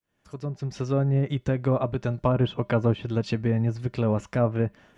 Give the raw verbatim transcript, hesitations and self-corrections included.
W nadchodzącym sezonie i tego, aby ten Paryż okazał się dla Ciebie niezwykle łaskawy.